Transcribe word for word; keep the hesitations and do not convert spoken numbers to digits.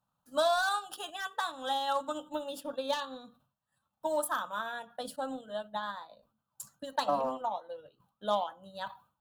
มึงคิดงานแต่งเร็วมึงมึงมีชุดหรือยังกูสามารถไปช่วยมึงเลือกได้กูจะแต่งให้มึงหล่อเลยหล่อเนี้ยบ